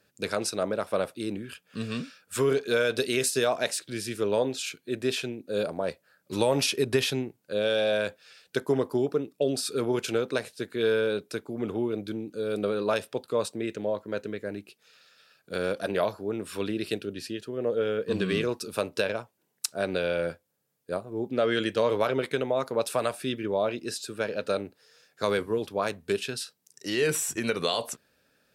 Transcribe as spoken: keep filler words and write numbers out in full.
de ganse namiddag vanaf één uur. Mm-hmm. Voor uh, de eerste ja, exclusieve launch edition... Uh, amai, launch edition uh, te komen kopen. Ons een woordje uitleg te, uh, te komen horen doen. Uh, een live podcast mee te maken met de mechaniek. Uh, en ja, gewoon volledig geïntroduceerd worden uh, in mm-hmm. de wereld van Terra. En uh, ja, we hopen dat we jullie daar warmer kunnen maken. Want vanaf februari is het zover. En dan gaan wij worldwide bitches. Yes, inderdaad.